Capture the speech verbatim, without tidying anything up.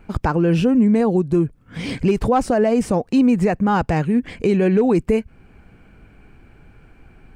par le jeu numéro deux. Les trois soleils sont immédiatement apparus et le lot était